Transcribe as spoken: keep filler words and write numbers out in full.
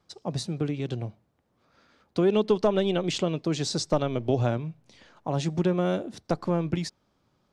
aby jsme byli jedno. To jedno to tam není namyšleno to, že se staneme Bohem, ale že budeme v takovém blízkém